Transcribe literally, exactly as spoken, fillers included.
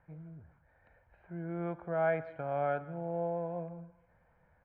Through Christ our Lord.